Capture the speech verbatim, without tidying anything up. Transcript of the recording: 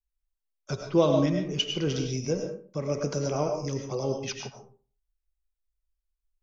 Actualment és presidida per la catedral i el palau episcopal.